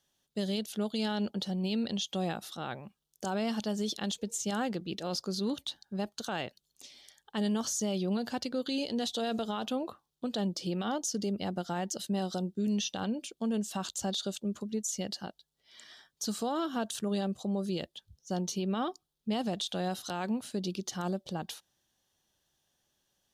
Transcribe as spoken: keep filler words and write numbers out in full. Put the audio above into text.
berät Florian Unternehmen in Steuerfragen. Dabei hat er sich ein Spezialgebiet ausgesucht, Web drei. Eine noch sehr junge Kategorie in der Steuerberatung und ein Thema, zu dem er bereits auf mehreren Bühnen stand und in Fachzeitschriften publiziert hat. Zuvor hat Florian promoviert. Sein Thema: Mehrwertsteuerfragen für digitale Plattformen.